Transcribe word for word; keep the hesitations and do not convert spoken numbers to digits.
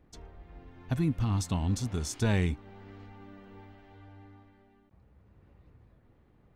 have been passed on to this day.